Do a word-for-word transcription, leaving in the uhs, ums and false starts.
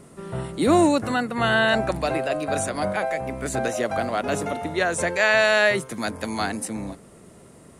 Yuk teman-teman, kembali lagi bersama kakak. Kita sudah siapkan wadah seperti biasa guys, teman-teman semua.